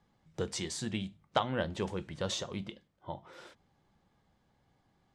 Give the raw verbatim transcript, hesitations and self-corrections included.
的解释力当然就会比较小一点。哦